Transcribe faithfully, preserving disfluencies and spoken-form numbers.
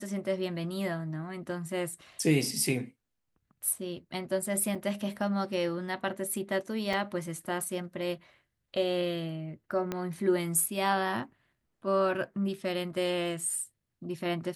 te sientes bienvenido, ¿no? Entonces, Sí, sí, sí. sí, entonces sientes que es como que una partecita tuya pues está siempre eh, como influenciada por diferentes, diferentes